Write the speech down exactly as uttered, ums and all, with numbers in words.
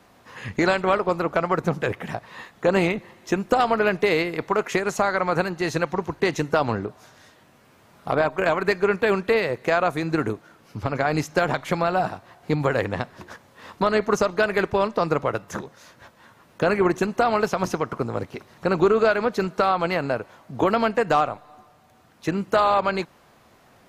ఇలాంటి వాళ్ళు కొందరు కనబడుతుంటారు ఇక్కడ. కానీ చింతామణులు అంటే ఎప్పుడో క్షీరసాగర మథనం చేసినప్పుడు పుట్టే చింతామణులు. అవి ఎవరి దగ్గర ఉంటే ఉంటే కేర్ ఆఫ్ ఇంద్రుడు, మనకు ఆయన ఇస్తాడు అక్షమాల ఇంబడైన. మనం ఇప్పుడు స్వర్గానికి వెళ్ళిపోవాలని తొందరపడద్దు కనుక ఇప్పుడు చింతామణి సమస్య పట్టుకుంది మనకి. కానీ గురువుగారేమో చింతామణి అన్నారు. గుణం అంటే దారం. చింతామణి